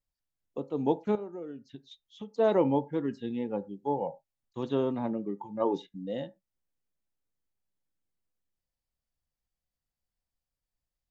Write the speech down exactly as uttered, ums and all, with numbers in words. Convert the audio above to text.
어떤 목표를 저- 숫자로 목표를 정해가지고 도전하는 걸 권하고 싶네.